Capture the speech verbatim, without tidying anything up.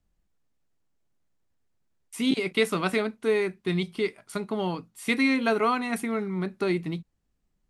Sí, es que eso, básicamente tenéis que. Son como siete ladrones así en un momento y tenéis